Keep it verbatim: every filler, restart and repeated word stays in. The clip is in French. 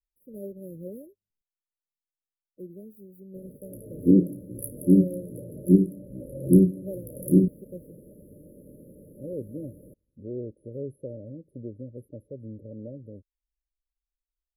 qui va être vrai, eh bien, je vous mets ça en place. Voilà, c'est pas ça. Ah, bien. Tu réussis à rien, tu deviens responsable d'une grande masse, donc